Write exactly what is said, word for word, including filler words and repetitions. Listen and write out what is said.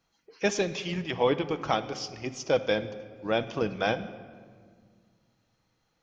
Es enthielt die heute bekanntesten Hits der Band Ramblin' Man.